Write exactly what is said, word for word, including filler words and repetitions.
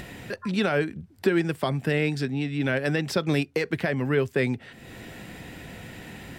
you know, doing the fun things and, you, you know, and then suddenly it became a real thing.